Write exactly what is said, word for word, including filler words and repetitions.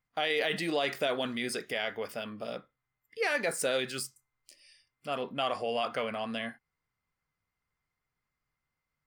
I, I do like that one music gag with him, but yeah, I guess so. Just not a, not a whole lot going on there.